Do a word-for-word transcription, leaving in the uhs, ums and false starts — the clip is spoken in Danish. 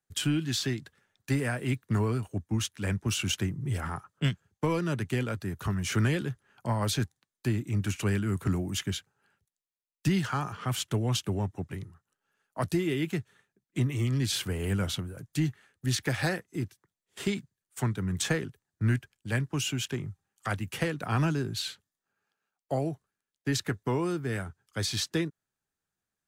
tydeligt set, det er ikke noget robust landbrugssystem, vi har. Mm. Både når det gælder det konventionelle, og også det industrielle økologiske. De har haft store, store problemer. Og det er ikke en enlig svale og så videre. De, vi skal have et helt fundamentalt nyt landbrugssystem, radikalt anderledes, og det skal både være resistent